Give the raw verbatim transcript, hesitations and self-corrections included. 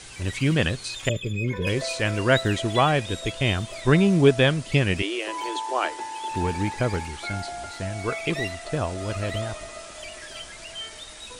In a few minutes, Captain Reblace and the wreckers arrived at the camp, bringing with them Kennedy and his wife, who had recovered their senses and were able to tell what had happened.